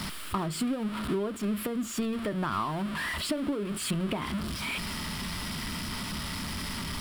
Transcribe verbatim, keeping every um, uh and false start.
啊，是用逻辑分析的脑胜过于情感。